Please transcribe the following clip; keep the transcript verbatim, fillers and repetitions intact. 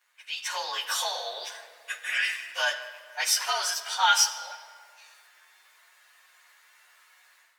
It'd be totally cold, but I suppose it's possible.